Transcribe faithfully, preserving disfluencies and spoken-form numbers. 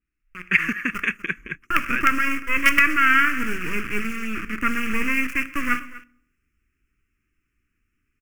O tamanho dele, ele é magro. Ele, ele, o tamanho dele, ele tem que usar